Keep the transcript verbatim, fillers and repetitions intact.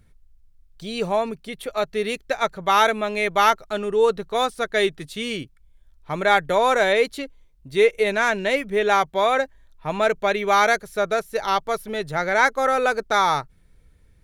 की हम किछु अतिरिक्त अखबार मङ्गेबाक अनुरोध कऽ सकैत छी? हमरा डर अछि जे एना नहि भेला पर हमर परिवारक सदस्य आपसमे झगड़ा करऽ लगताह।